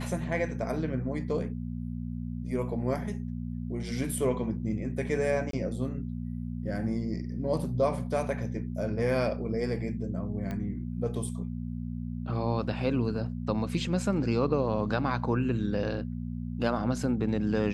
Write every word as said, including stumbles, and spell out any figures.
احسن حاجه تتعلم الموي تاي، دي رقم واحد، والجوجيتسو رقم اتنين. انت كده يعني اظن يعني نقط الضعف بتاعتك هتبقى اللي هي قليله جدا او يعني لا تذكر. اه ده حلو ده. طب ما فيش مثلا رياضة جامعة كل الجامعة مثلا بين